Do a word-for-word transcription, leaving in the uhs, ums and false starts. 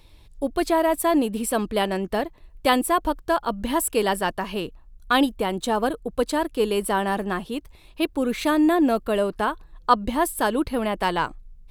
उपचाराचा निधी संपल्यानंतर त्यांचा फक्त अभ्यास केला जात आहे आणि त्यांच्यावर उपचार केले जाणार नाहीत हे पुरुषांना न कळवता अभ्यास चालू ठेवण्यात आला.